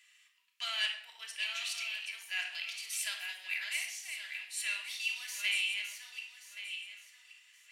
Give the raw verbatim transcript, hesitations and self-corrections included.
But what was interesting is that, like, his self-awareness, so he was saying